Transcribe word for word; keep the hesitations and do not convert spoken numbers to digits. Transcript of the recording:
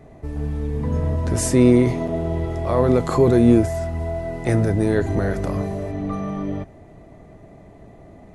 to see our Lakota youth in the New York Marathon.